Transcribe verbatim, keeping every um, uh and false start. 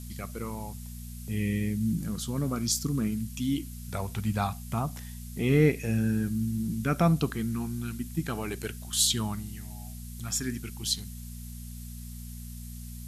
però eh, suono vari strumenti da autodidatta e eh, da tanto che non mi dedicavo alle percussioni, ho una serie di percussioni